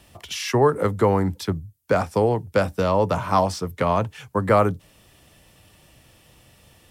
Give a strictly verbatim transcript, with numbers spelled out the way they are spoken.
short of going to Bethel, Bethel, the house of God, where God had